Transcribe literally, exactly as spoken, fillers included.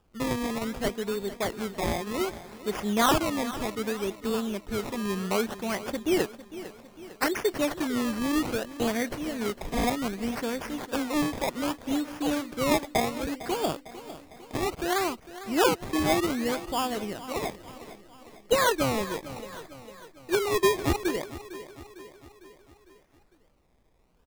being in integrity with what you value. It's not in integrity with being the person you most want to be. I'm suggesting you use your energy and your time and resources in ways that make you feel good every day. After all, you're creating your quality of life. You're there with it. You may be into it.